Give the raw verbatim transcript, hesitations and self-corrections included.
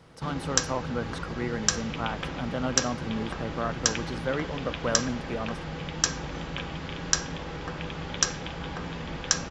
Time sort of talking about his career and his impact, and then I'll get on to the newspaper article, which is very underwhelming, to be honest.